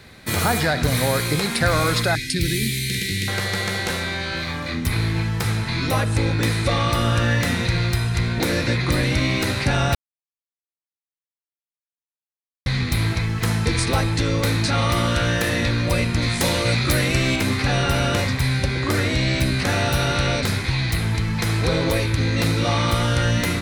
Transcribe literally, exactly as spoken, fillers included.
hijacking or any terrorist activity. Life will be fine with a green card. It's like doing time, waiting for a green card, a green card. We're waiting in line.